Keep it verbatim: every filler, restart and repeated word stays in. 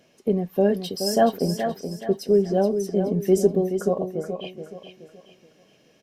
in a virtuous self-interest which results in invisible cooperation.